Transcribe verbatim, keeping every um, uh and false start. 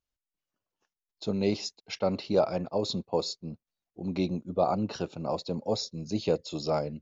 Zunächst stand hier ein Außenposten, um gegenüber Angriffen aus dem Osten sicher zu sein.